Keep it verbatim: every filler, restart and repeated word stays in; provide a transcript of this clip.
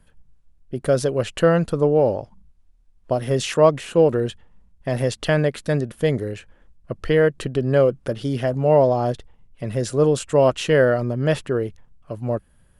because it was turned to the wall, but his shrugged shoulders and his ten extended fingers appeared to denote that he had moralized in his little straw chair on the mystery of mortality.